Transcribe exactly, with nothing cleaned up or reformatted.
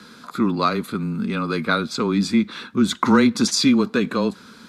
through life, and, you know, they got it so easy. It was great to see what they go through.